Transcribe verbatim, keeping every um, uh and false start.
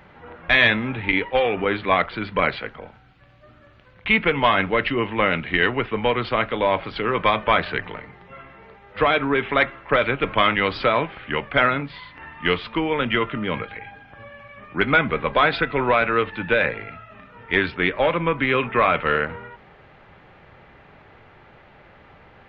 And he always locks his bicycle. Keep in mind what you have learned here with the motorcycle officer about bicycling. Try to reflect credit upon yourself, your parents, your school, and your community. Remember, the bicycle rider of today is the automobile driver